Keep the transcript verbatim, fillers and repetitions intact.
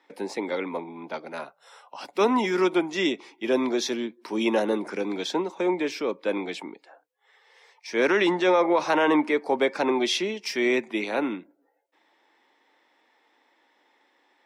같은 생각을 먹는다거나 어떤 이유로든지 이런 것을 부인하는 그런 것은 허용될 수 없다는 것입니다. 죄를 인정하고 하나님께 고백하는 것이 죄에 대한